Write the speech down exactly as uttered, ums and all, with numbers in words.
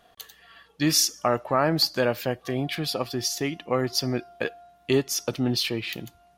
These are crimes that affect the interests of the state or its administration.